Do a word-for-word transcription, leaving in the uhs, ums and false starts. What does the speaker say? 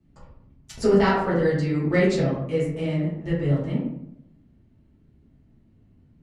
So without further ado, Rachel is in the building.